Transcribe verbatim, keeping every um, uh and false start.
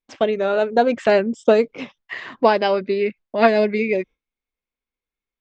It's funny though, that that makes sense, like, why that would be why that would be, like